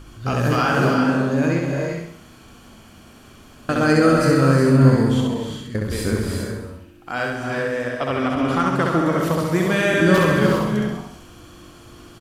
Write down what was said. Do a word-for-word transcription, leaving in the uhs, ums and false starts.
הרעיון זה רעיון בסדר. אבל אנחנו הכנו כי אנחנו גם מפחדים... לא, לא.